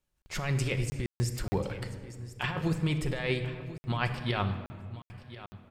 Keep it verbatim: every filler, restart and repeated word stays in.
trying to get his business to work. I have with me today Mike Young.